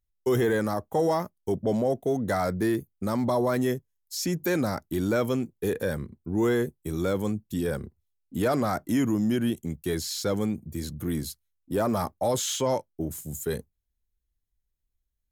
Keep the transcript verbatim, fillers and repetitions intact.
Ohere na-akọwa okpomọkụ ga-adị na mbawanye site na eleven a m ruo eleven p m yana iru mmiri nke seven degrees yana ọsọ ofufe.